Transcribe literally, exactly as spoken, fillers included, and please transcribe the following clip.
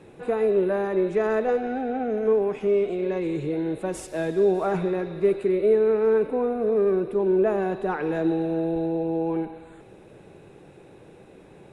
إلا رجالا نوحي إليهم فاسألوا أهل الذكر إن كنتم لا تعلمون.